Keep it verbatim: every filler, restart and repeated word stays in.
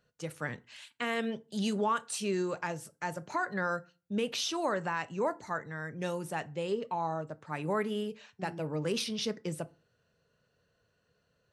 different. And you want to, as, as a partner, make sure that your partner knows that they are the priority, that the relationship is a